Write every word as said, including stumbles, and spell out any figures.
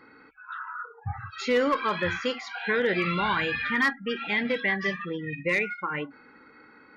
Two of the six protodymoids cannot be independently verified.